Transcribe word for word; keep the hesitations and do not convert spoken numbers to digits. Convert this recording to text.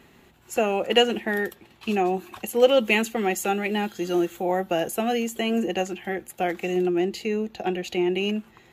So it doesn't hurt, you know, it's a little advanced for my son right now because he's only four, but some of these things, it doesn't hurt to start getting them into, to understanding.